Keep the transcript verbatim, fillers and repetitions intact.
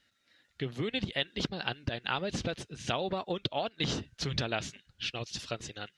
Gewöhne dich endlich mal an, deinen Arbeitsplatz sauber und ordentlich zu hinterlassen, schnauzte Franz ihn an.